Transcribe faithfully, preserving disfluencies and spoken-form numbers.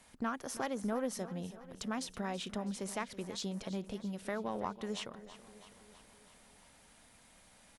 Not the slightest notice of me, but to my surprise she told Missus Saxby that she intended taking a farewell walk to the shore.